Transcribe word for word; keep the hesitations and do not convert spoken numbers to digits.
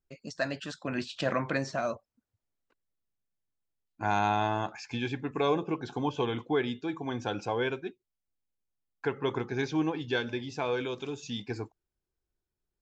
están hechos con el chicharrón prensado. Ah, es que yo siempre he probado uno, pero que es como solo el cuerito y como en salsa verde. Creo- Pero creo que ese es uno y ya el de guisado del otro sí, que eso.